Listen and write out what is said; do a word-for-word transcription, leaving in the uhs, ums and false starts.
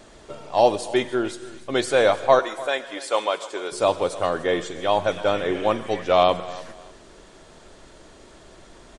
All the speakers, let me say a hearty thank you so much to the Southwest congregation. Y'all have done a wonderful job.